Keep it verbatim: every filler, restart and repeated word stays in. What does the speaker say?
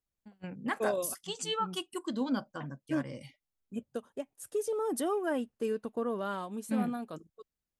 うん、なんか、そう。築地は結局どうなったんだっけ、うん。あれ。えっと、いや、築島場外っていうところは、お店うん。はなんか残っ